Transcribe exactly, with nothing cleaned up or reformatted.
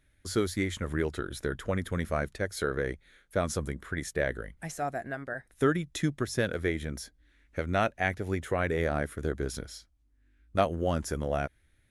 Association of Realtors, their twenty twenty-five tech survey found something pretty staggering. I saw that number. thirty-two percent of agents have not actively tried A I for their business. Not once in the last